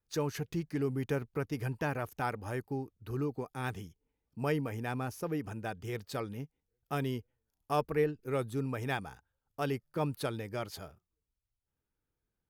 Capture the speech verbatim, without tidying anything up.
चौँसट्ठी kilometre प्रतिघन्टा रफ्तार भएको धुलोको आँधी मई महिनामा सबैभन्दा धेर चल्ने अनि अप्रेल र जुन महिनामा अलिक कम चल्ने गर्छ।